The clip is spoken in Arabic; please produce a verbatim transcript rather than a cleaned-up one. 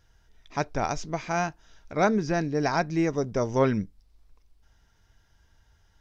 حتى أصبح رمزا للعدل ضد الظلم.